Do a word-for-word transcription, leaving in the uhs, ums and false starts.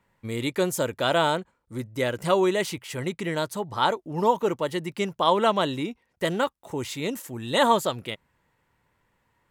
मेरिकन सरकारान विद्यार्थ्यांवयल्या शिक्षणीक रिणाचो भार उणो करपाचे दिकेन पावलां मारलीं तेन्ना खोशयेन फुल्लें हांव सामकें.